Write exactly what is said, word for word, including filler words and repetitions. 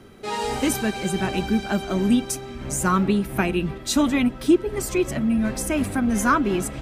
This book is about a group of elite zombie-fighting children keeping the streets of New York safe from the zombies